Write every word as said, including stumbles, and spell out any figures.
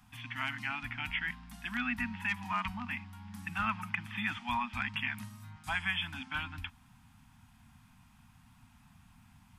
So driving out of the country, they really didn't save a lot of money, and none of them can see as well as I can. My vision is better than